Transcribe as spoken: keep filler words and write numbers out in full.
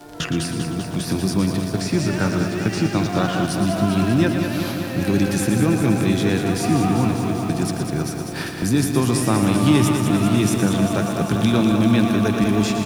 Допустим, вы звоните в такси, заказываете такси, там спрашивают, с детьми или нет, говорите с ребенком, приезжает такси, у него находится детское кресло. Здесь то же самое. Есть, есть, скажем так, определенный момент, когда перевозчик